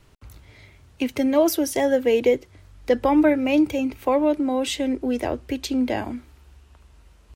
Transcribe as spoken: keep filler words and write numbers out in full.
If the nose was elevated, the bomber maintained forward motion without pitching down.